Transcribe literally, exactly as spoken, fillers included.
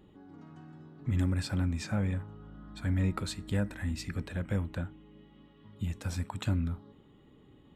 Mi nombre es Alan Di Savia, soy médico psiquiatra y psicoterapeuta, y estás escuchando